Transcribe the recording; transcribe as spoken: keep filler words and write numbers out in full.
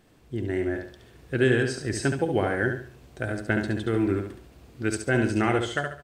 you name it. It is a simple wire that has bent into a loop. This bend is not a sharp